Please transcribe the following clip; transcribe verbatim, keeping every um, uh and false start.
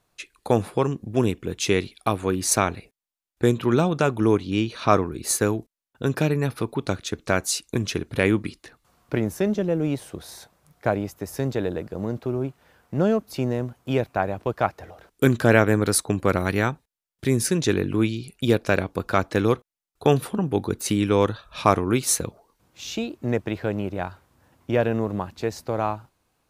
conform bunei plăceri a voii sale, pentru lauda gloriei harului său, în care ne-a făcut acceptați în cel prea iubit. Prin sângele lui Isus, care este sângele legământului, noi obținem iertarea păcatelor, în care avem răscumpărarea, prin sângele lui, iertarea păcatelor, conform bogățiilor harului său, și neprihănirea, iar în urma acestora,